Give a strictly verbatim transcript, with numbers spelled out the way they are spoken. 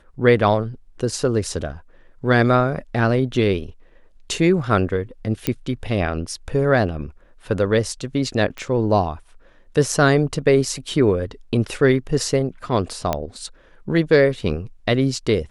Redon the solicitor, Ramo Ali G, two hundred fifty pounds per annum for the rest of his natural life, the same to be secured in three percent consols, reverting at his death